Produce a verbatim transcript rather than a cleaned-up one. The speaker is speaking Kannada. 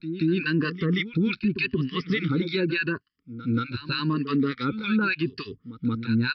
ನಂಗ ತಲೆ ಪೂರ್ತಿ ಕೆಟ್ಟು ಮೊಸರಿನ ಹಳಿಗೆ ಆಗ್ಯಾದ. ನನ್ನ ಸಾಮಾನ್ ಬಂದಾಗ ಖುಲ್ಲ ಆಗಿತ್ತು. ಮತ್ತ